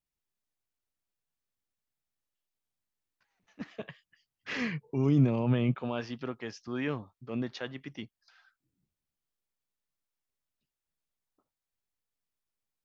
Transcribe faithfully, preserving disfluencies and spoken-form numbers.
Uy, no, men, ¿cómo así? ¿Pero qué estudio? ¿Dónde ChatGPT?